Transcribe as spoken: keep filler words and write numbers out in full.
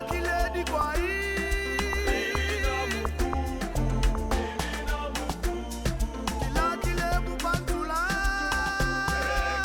Kiledi kwa hii kila kile bubantu la